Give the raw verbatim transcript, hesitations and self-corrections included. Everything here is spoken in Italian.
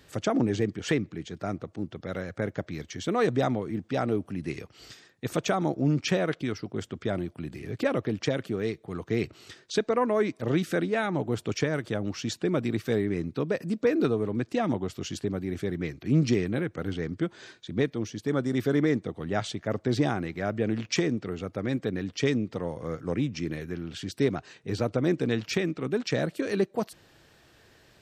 Facciamo un esempio semplice, tanto appunto per, per capirci. Se noi abbiamo il piano euclideo e facciamo un cerchio su questo piano euclideo, è chiaro che il cerchio è quello che è. Se però noi riferiamo questo cerchio a un sistema di riferimento, beh, dipende dove lo mettiamo questo sistema di riferimento. In genere, per esempio, si mette un sistema di riferimento con gli assi cartesiani che abbiano il centro esattamente nel centro, eh, l'origine del sistema esattamente nel centro del cerchio, e l'equazione